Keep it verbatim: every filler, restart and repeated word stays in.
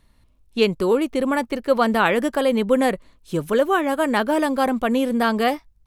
என் தோழி திருமணத்திற்கு வந்த அழகுக்கலை நிபுணர் எவ்வளவு அழகா நக அலங்காரம் பண்ணியிருந்தாங்க